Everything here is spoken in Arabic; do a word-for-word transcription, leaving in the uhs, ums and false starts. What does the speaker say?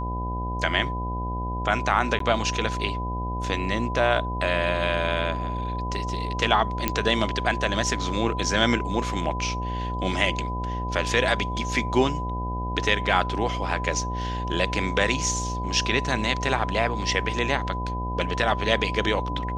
تمام. فانت عندك بقى مشكله في ايه؟ في ان انت آه تلعب، انت دايما بتبقى انت اللي ماسك زمور زمام الامور في الماتش ومهاجم، فالفرقه بتجيب في الجون بترجع تروح وهكذا. لكن باريس مشكلتها ان هي بتلعب لعب مشابه للعبك، بل بتلعب لعب ايجابي اكتر.